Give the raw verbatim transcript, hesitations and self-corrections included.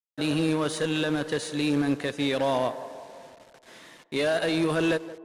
وسلم تسليما كثيرا. يا أيها الذين